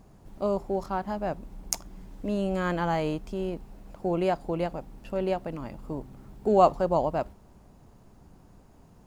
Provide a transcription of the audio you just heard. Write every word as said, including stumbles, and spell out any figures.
เออครูคะถ้าแบบมีงานอะไรที่ครูเรียกครูเรียกแบบช่วยเรียกไปหน่อยคือกลัวเคยบอกว่าแบบ